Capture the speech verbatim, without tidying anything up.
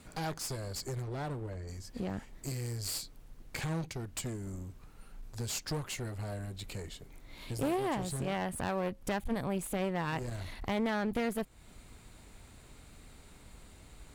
access in a lot of ways yeah. is counter to the structure of higher education. Is that yes, what you're saying? Yes, I would definitely say that. Yeah. And um, there's a